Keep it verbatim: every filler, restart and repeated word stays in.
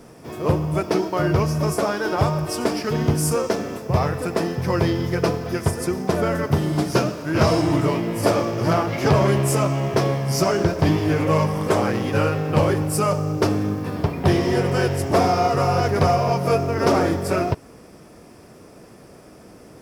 Und wenn du mal Lust hast, einen abzuschließen, warten die Kollegen, um dir's zu vermiesen. Laut unserem Herrn Kreuzer sollen wir noch einen Neuzer, der mit Paragraphen reiten.